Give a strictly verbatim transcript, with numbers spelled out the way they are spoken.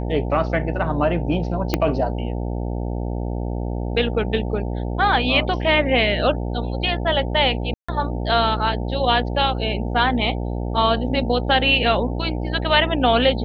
एक ट्रांसपेरेंट की तरह हमारी बीन्स में वो चिपक जाती है। बिल्कुल बिल्कुल। हाँ, ये हाँ तो खैर है। और मुझे ऐसा लगता है कि ना हम अ, आज- जो आज का इंसान है, अ, जैसे बहुत सारी अ, उनको इन चीजों के बारे में नॉलेज